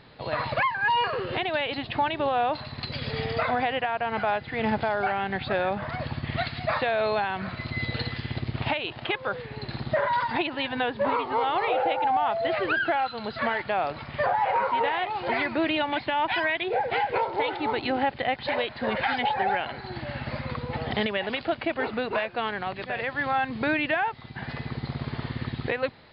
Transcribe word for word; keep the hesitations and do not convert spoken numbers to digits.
Anyway, it is twenty below. We're headed out on about a three and a half hour run or so. So, um, hey, Kipper, are you leaving those booties alone or are you taking them off? This is a problem with smart dogs. You see that? Is your booty almost off already? Thank you, but you'll have to actually wait till we finish the run. Anyway, let me put Kipper's boot back on and I'll get back. Got everyone bootied up. They look